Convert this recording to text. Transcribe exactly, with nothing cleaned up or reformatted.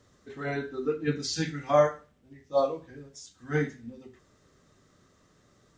Read the Litany of the Sacred Heart, and he thought, okay, that's great. Another